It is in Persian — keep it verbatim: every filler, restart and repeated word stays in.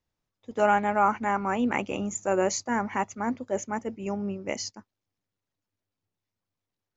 تو دوران راهنماییم اگه اینستا داشتم حتما تو قسمت بیوم مینوشتم